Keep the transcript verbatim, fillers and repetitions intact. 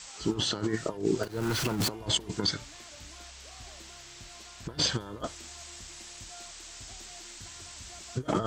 تبص عليه، او الاذان مثلا بيطلع صوت مثلا، بس فلا لا